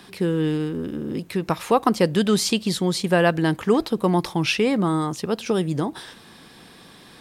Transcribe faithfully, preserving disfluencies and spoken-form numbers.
Que, et que parfois, quand il y a deux dossiers qui sont aussi valables l'un que l'autre, comment trancher, ben, c'est pas toujours évident.